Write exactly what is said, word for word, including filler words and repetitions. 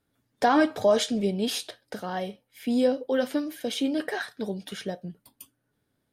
Damit bräuchten wir nicht drei, vier oder fünf verschiedene Karten rumzuschleppen.